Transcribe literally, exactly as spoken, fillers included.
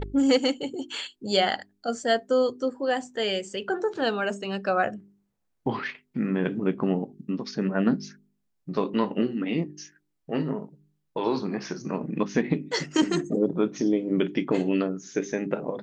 Ya, o sea, tú, tú jugaste ese. ¿Y cuánto te demoraste en acabar? Uy, me demoré como dos semanas, do- no, un mes, uno o dos meses, no, no sé. La verdad sí le invertí como unas sesenta horas.